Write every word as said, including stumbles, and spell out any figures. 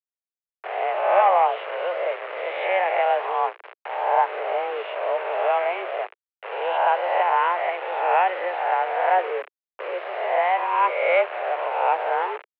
Brasil. Isso serve a